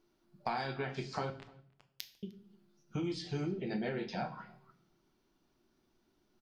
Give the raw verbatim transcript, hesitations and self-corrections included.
biographic profile, Who's Who in America,